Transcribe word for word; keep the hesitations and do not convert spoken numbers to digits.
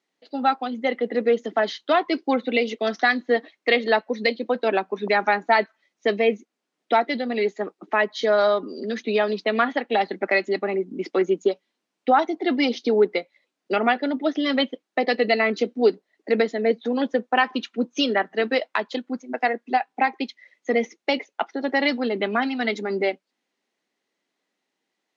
cumva consider că trebuie să faci toate cursurile și constant să treci de la cursul de începător la cursul de avansat, să vezi toate domeniile, să faci, nu știu, iau niște masterclass-uri pe care ți le pune la dispoziție. Toate trebuie știute. Normal că nu poți să le înveți pe toate de la început. Trebuie să înveți unul, să practici puțin, dar trebuie acel puțin pe care îl practici să respecti absolut toate regulile de money management, de